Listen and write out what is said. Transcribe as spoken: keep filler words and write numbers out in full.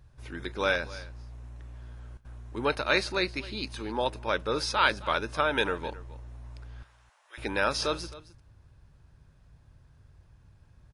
through the glass. We want to isolate the heat, so we multiply both sides by the time interval. We can now substitute